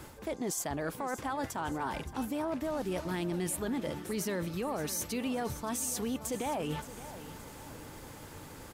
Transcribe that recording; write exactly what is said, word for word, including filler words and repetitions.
fitness center for a Peloton ride. Availability at Langham is limited. Reserve your Studio Plus suite today.